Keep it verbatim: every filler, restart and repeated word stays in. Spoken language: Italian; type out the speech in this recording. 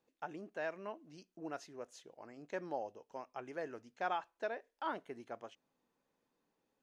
all'interno di una situazione. In che modo? Con, a livello di carattere, anche di capacità.